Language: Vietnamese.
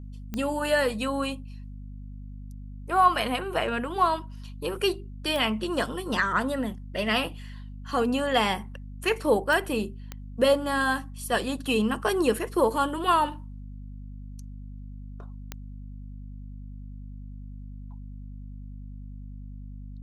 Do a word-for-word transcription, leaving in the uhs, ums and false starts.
Vui ơi vui, đúng không? Bạn thấy như vậy mà đúng không? Nhưng cái tuy rằng cái nhẫn nó nhỏ nhưng mà bạn thấy hầu như là phép thuật á thì bên ờ, sợi dây chuyền nó có nhiều phép thuật hơn đúng không?